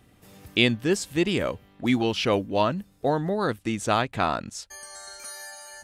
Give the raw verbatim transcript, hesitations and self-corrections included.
In this video, we will show one or more of these icons.